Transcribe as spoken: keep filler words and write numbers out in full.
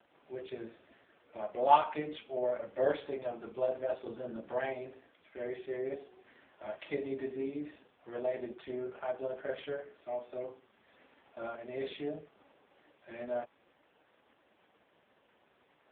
which is a blockage or a bursting of the blood vessels in the brain. It's very serious. Uh, kidney disease related to high blood pressure is also uh, an issue. And uh,